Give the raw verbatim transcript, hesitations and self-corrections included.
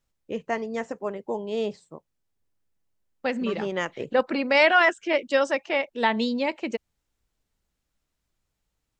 esta niña se pone con eso. Pues mira, imagínate. Lo primero es que yo sé que la niña que ya